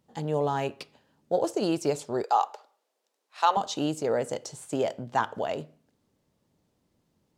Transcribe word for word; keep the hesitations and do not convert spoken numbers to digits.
and you're like, what was the easiest route up? How much easier is it to see it that way?